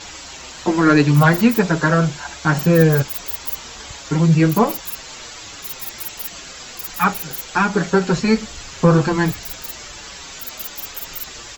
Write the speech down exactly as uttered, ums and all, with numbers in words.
como la de Jumanji que sacaron hace algún tiempo. Ah, ah perfecto, sí, por lo que me